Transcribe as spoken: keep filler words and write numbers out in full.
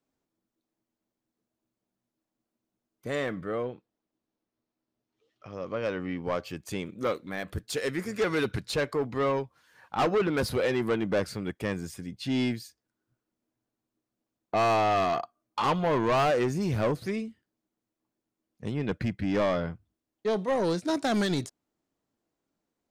Damn, bro. Hold up, I gotta rewatch your team. Look, man, Pache- if you could get rid of Pacheco, bro, I wouldn't mess with any running backs from the Kansas City Chiefs. Uh, Amon-Ra, is he healthy? And you in the P P R. Yo, bro, it's not that many. T-